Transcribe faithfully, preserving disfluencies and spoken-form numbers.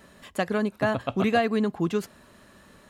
자, 그러니까 우리가 알고 있는 고조